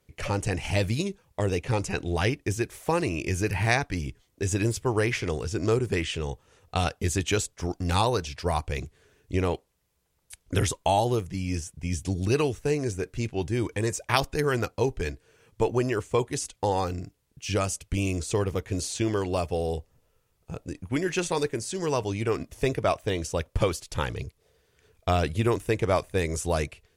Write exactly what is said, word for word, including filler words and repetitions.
content heavy? Are they content light? Is it funny? Is it happy? Is it inspirational? Is it motivational? Uh, is it just dr- knowledge dropping? You know, there's all of these these little things that people do, and it's out there in the open. But when you're focused on just being sort of a consumer level, uh, when you're just on the consumer level, you don't think about things like post timing. Uh, you don't think about things like